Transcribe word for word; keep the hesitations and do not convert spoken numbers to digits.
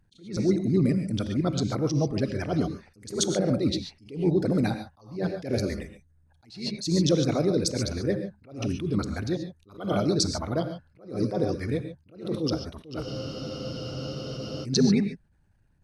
Avui, humilment, ens atrevim a presentar-vos un nou projecte de ràdio, el que esteu escoltant ara mateix, i que hem volgut anomenar el Dia Terres de l'Ebre. Així, cinc emissores de ràdio de les Terres de l'Ebre, Ràdio Joventut de Masdenverge, la Plana Ràdio de Santa Bàrbara, Ràdio Delta de Deltebre, Ràdio Tortosa de Tortosa. Ens hem unit